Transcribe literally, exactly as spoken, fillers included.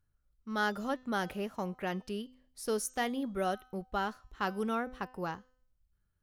মাঘত মাঘে সংক্ৰান্তি চোস্তানী ব্ৰত উপাস ফাগুণৰ ফাকুৱা